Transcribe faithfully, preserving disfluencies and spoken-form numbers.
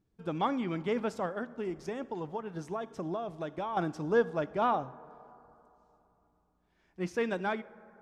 among you and gave us our earthly example of what it is like to love like God and to live like God. And he's saying that now you